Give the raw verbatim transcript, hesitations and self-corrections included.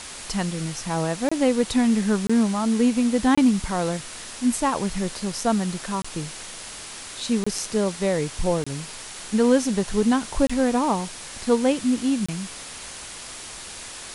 Tenderness, however, they returned to her room on leaving the dining parlour, and sat with her till summoned to coffee. She was still very poorly, and Elizabeth would not quit her at all till late in the evening.